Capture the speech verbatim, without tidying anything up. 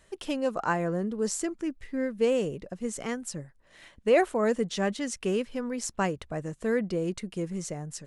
The King of Ireland was simply purveyed of his answer. Therefore the judges gave him respite by the third day to give his answer.